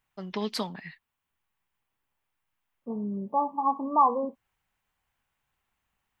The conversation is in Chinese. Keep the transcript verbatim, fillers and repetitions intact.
很多种哎、嗯，但是它是冒绿